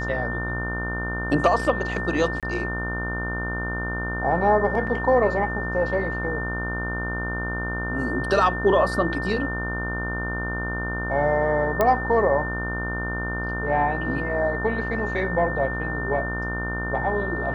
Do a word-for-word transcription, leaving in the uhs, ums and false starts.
تساعده يعني. انت اصلا بتحب رياضة ايه؟ انا بحب الكوره زي ما انت شايف كده. مم، بتلعب كورة اصلا كتير؟ أه بلعب كوره اه مم. يعني آه، كل فين وفين برضه عشان الوقت بحاول